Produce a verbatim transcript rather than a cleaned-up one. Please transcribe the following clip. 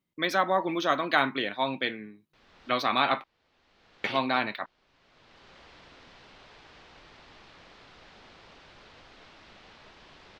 ไม่ทราบว่าคุณผู้ชายต้องการเปลี่ยนห้องเป็นเราสามารถอัปห้องได้นะครับ